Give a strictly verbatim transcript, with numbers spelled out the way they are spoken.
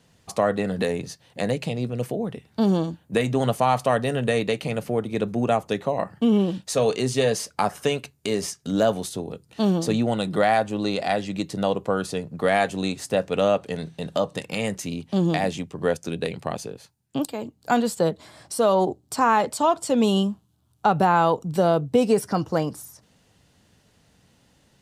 star dinner days, and they can't even afford it. Mm-hmm. They doing a five-star dinner day, they can't afford to get a boot off their car. Mm-hmm. So it's just, I think it's levels to it. Mm-hmm. So you want to gradually, as you get to know the person, gradually step it up and, and up the ante mm-hmm. as you progress through the dating process. Okay, understood. So Ty, talk to me about the biggest complaints